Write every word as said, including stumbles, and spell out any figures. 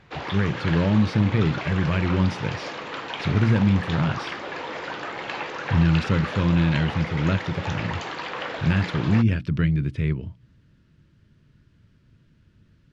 Great, so we're all on the same page. Everybody wants this. So what does that mean for us? And then we started filling in everything to the left of the column. And that's what we have to bring to the table.